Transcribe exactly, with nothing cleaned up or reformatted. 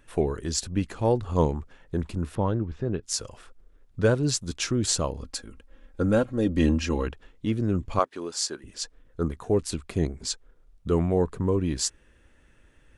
for is to be called home and confined within itself. That is the true solitude, and that may be enjoyed even in populous cities and the courts of kings, though more commodious.